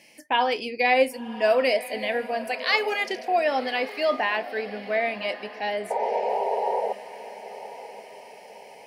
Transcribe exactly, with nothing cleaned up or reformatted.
palette you guys notice, and everyone's like, I want a tutorial, and then I feel bad for even wearing it because